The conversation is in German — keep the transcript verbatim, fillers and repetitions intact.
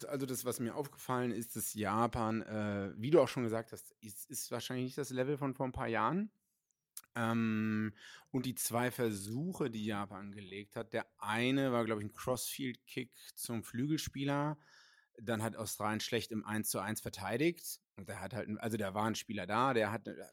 also das, was mir aufgefallen ist, dass Japan, äh, wie du auch schon gesagt hast, ist, ist wahrscheinlich nicht das Level von vor ein paar Jahren. Ähm, und die zwei Versuche, die Japan gelegt hat, der eine war, glaube ich, ein Crossfield-Kick zum Flügelspieler. Dann hat Australien schlecht im eins zu eins verteidigt. Und der hat halt, also da war ein Spieler da, der hat